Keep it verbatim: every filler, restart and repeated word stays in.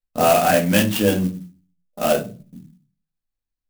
Uh, I mentioned uh,